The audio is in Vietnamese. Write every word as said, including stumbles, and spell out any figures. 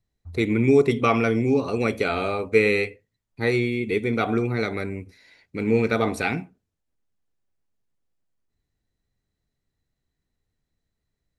Thì mình mua thịt bằm là mình mua ở ngoài chợ về, hay để bên bằm luôn, hay là mình mình mua người ta bằm sẵn?